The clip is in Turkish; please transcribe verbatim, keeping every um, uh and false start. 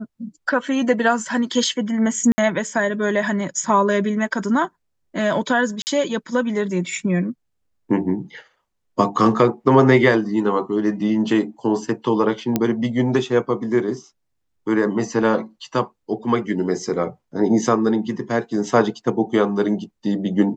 kafeyi de biraz hani keşfedilmesine vesaire böyle hani sağlayabilmek adına e, o tarz bir şey yapılabilir diye düşünüyorum. Hı hı. Bak kanka aklıma ne geldi yine bak öyle deyince konsept olarak şimdi böyle bir günde şey yapabiliriz. Böyle mesela kitap okuma günü mesela. Hani insanların gidip herkesin sadece kitap okuyanların gittiği bir gün